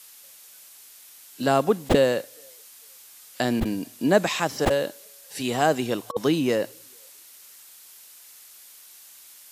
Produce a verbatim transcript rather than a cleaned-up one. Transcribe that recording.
لا بد أن نبحث في هذه القضية